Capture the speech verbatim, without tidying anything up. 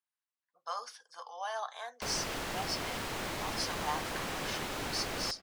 Both the oil and the sea resin also have commercial uses.